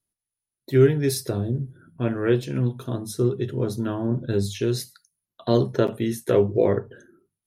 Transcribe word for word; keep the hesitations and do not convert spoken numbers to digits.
During this time, on regional council it was known as just Alta Vista Ward.